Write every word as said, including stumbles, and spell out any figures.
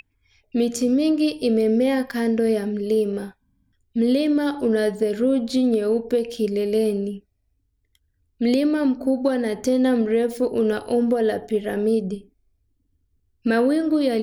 Miti mingi imemea kando ya mlima. Mlima una theluji nyeupe kileleni. Mlima mkubwa na tena mrefu una umbo la piramidi. Mawingu